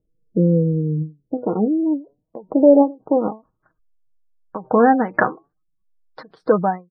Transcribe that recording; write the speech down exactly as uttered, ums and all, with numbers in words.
うーん。なんかあんな遅れられたら怒らないかも。時と場合。